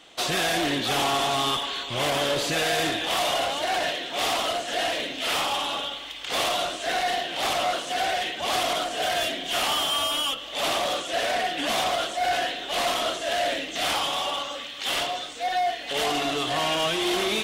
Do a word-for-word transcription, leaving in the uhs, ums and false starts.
Hossein Can, Hossein, Hossein, Hossein Can, Hossein, Hossein, Hossein Can, Hossein, Hossein, Hossein Can, Hossein.